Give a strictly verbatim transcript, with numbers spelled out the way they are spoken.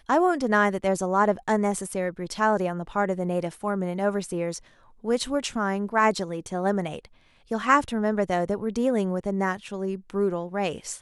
I won't deny that there's a lot of unnecessary brutality on the part of the native foremen and overseers, which we're trying gradually to eliminate. You'll have to remember, though, that we're dealing with a naturally brutal race.